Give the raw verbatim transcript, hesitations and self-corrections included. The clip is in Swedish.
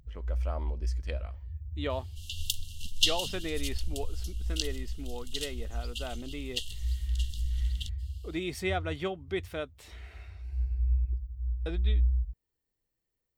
plocka fram och diskutera. Ja. Ja, och sen är det ju små sen är det ju små grejer här och där, men det är och det är så jävla jobbigt för att alltså, du